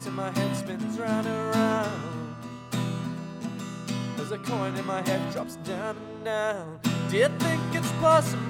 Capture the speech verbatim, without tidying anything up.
In my head spins round and round as a coin in my head drops down and down. Do you think it's possible?